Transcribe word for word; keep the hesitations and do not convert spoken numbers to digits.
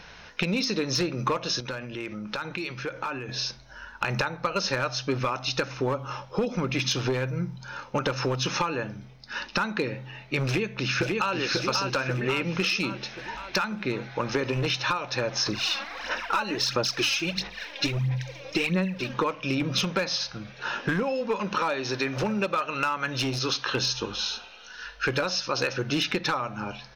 Genieße den Segen Gottes in deinem Leben, danke ihm für alles. Ein dankbares Herz bewahrt dich davor, hochmütig zu werden und davor zu fallen. Danke ihm wirklich für wirklich alles, für was alles, in deinem Leben alles, geschieht. Danke und werde nicht hartherzig. Alles, was geschieht, dient denen, die Gott lieben, zum Besten. Lobe und preise den wunderbaren Namen Jesus Christus für das, was er für dich getan hat.